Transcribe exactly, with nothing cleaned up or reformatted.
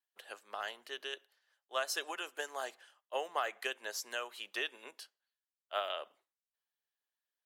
have minded it less. It would have been like, oh my goodness, no he didn't. Uh,